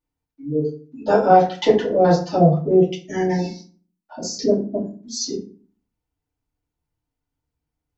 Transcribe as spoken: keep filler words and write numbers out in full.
The architect was Tawfik Alam Aslam of Misri.